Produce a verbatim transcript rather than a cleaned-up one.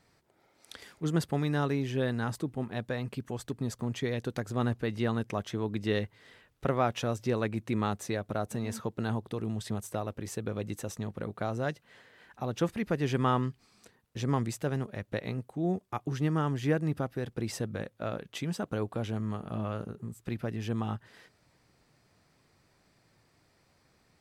Už sme spomínali, že nástupom é pé enky postupne skončí aj to tzv. päťdielne tlačivo, kde prvá časť je legitimácia práce neschopného, ktorú musí mať stále pri sebe, vedieť sa s ňou preukázať. Ale čo v prípade, že mám, že mám vystavenú é pé enku a už nemám žiadny papier pri sebe? Čím sa preukážem v prípade, že ma